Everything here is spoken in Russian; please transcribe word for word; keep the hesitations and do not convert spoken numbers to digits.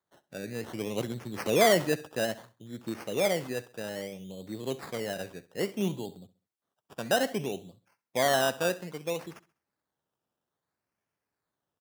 аргентину своя розетка, в ю кей своя розетка, в Европе своя розетка. Это неудобно. Стандарт удобно. Поэтому, когда у вас